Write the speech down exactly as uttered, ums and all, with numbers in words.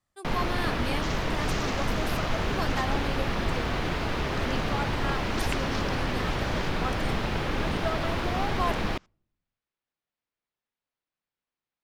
रूपमा म्याथको क्लासमा बस्नु सबैभन्दा रमाइलो हुन्थ्यो। हामी कथा, सिनेमा, नाटकहरू पढ्थ्यौँ अनि रमाइलो गर्थ्यौँ।